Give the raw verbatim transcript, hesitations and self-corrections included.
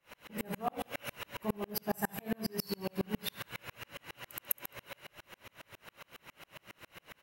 terror como los pasajeros de su autobús.